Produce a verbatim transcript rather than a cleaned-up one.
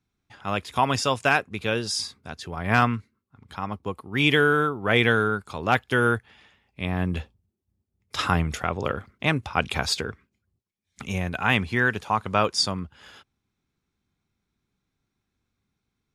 I like to call myself that because that's who I am. I'm a comic book reader, writer, collector, and time traveler and podcaster. And I am here to talk about some